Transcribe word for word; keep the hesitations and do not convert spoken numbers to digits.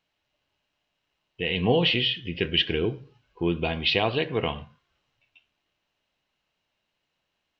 De emoasjes dy't er beskriuw, koe ik by mysels ek werom.